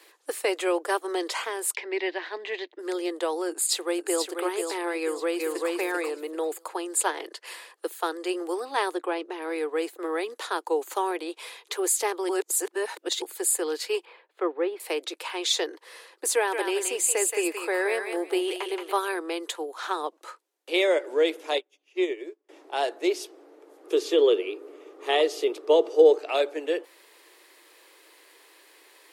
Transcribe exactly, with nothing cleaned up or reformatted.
The federal government has committed one hundred million dollars to rebuild the Great Barrier Reef Aquarium in North Queensland. The funding will allow the Great Barrier Reef Marine Park Authority to establish a facility for reef education. Mister Albanese says the aquarium will be an environmental hub. Here at Reef H Q, uh, this facility has, since Bob Hawke opened it,